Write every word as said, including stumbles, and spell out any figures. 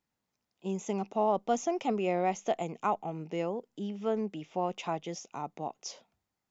In Singapore, a person can be arrested and out on bail even before charges are brought